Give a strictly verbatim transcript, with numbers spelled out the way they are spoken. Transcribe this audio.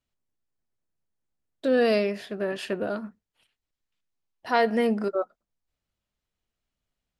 对，是的，是的，他那个。